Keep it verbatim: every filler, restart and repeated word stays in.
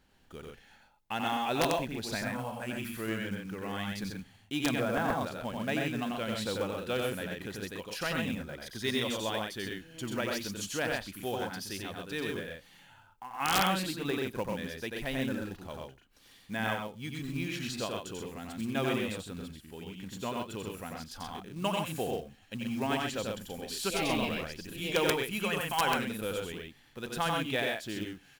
Good. And uh, a lot of people were saying, oh, maybe Froome and Geraint and Egan Bernal at that point, maybe they're not going so well at the Dauphiné because they've got training in the legs, because Ineos like to, to race them stressed beforehand to see how they deal with it. I honestly believe the problem is they came in a little cold. Now, you can usually start the Tour de France. We know Ineos has done this before. You can start the Tour de France tired, not in form, and you ride yourself up to form. It's such a long race that if you go if you go in firing in the first week, by the time you get to